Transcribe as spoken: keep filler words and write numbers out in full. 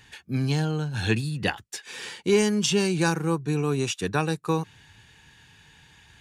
měl hlídat. Jenže jaro bylo ještě daleko